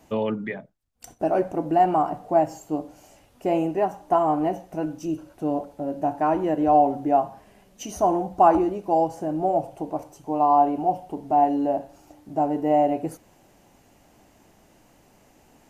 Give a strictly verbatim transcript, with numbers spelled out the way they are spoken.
Olbia. Però il problema è questo, che in realtà nel tragitto eh, da Cagliari a Olbia ci sono un paio di cose molto particolari, molto belle da vedere, che